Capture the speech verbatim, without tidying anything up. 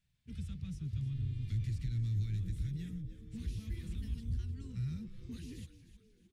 Que ça passe, ta voix de... Bah, qu'est-ce qu'elle a, ma voix, elle était très bien. Moi, je suis un